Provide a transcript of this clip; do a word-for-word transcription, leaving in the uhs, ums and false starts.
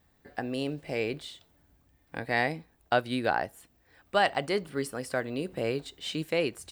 a meme page, okay, of you guys. But I did recently start a new page, She Fades.